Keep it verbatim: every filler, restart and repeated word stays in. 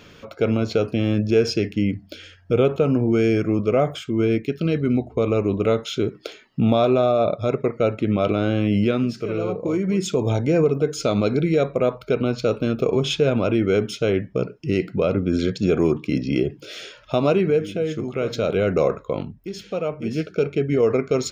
बात करना चाहते हैं, जैसे कि रतन हुए, रुद्राक्ष हुए, कितने भी मुख वाला रुद्राक्ष, माला, हर प्रकार की मालाएं, यंत्र, कोई भी सौभाग्यवर्धक सामग्री आप प्राप्त करना चाहते हैं तो अवश्य हमारी वेबसाइट पर एक बार विजिट जरूर कीजिए। हमारी वेबसाइट शुक्राचार्य डॉट कॉम, इस पर आप विजिट करके भी ऑर्डर कर